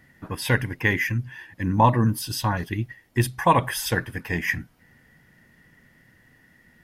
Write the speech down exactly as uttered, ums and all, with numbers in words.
of certification in modern society is product certification.